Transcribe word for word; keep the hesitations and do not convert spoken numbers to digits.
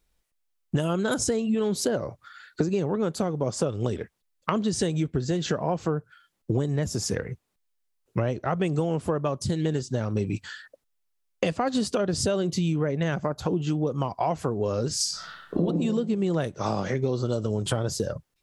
Now, I'm not saying you don't sell, because again, we're going to talk about selling later. I'm just saying you present your offer when necessary, right? I've been going for about ten minutes now, maybe. If I just started selling to you right now, if I told you what my offer was, wouldn't you look at me like, oh, here goes another one trying to sell?